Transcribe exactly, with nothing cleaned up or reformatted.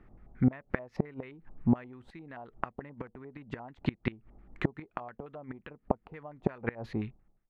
ਮੈਂ ਪੈਸੇ ਲਈ ਮਾਯੂਸੀ ਨਾਲ ਆਪਣੇ ਬਟੂਏ ਦੀ ਜਾਂਚ ਕੀਤੀ ਕਿਉਂਕਿ ਆਟੋ ਦਾ ਮੀਟਰ ਪੱਖੇ ਵਾਂਗ ਚੱਲ ਰਿਹਾ ਸੀ।